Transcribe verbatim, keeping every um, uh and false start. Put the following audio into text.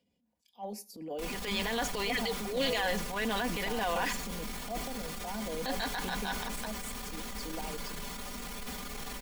auszuleuchten. Que te llenan las cobijas de pulga después, no las quieres lavar. Körper und Farbe, das in den Ansatz zu, zu leiten.